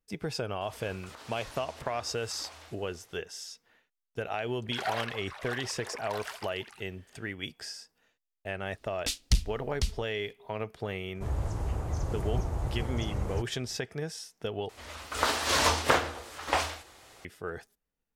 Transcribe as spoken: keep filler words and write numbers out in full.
fifty percent off, and my thought process was this, that I will be on a thirty-six hour flight in three weeks. And I thought, what do I play on a plane that won't give me motion sickness, that will for